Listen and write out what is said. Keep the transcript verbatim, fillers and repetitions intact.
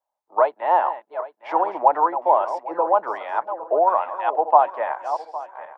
right now. Join Wondery Plus in the Wondery app or on Apple Podcasts.